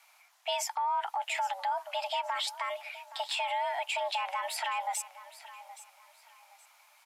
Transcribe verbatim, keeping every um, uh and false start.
Биз оор учурду бирге баштан кечирүү үчүн жардам сурайбыз.